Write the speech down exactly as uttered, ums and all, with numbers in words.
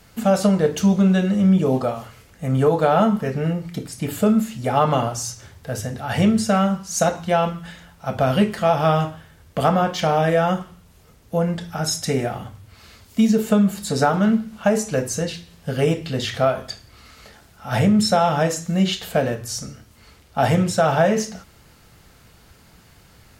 Fassung der Tugenden im Yoga. Im Yoga gibt es die fünf Yamas. Das sind Ahimsa, Satyam, Aparigraha, Brahmacharya und Asteya. Diese fünf zusammen heißt letztlich Redlichkeit. Ahimsa heißt nicht verletzen. Ahimsa heißt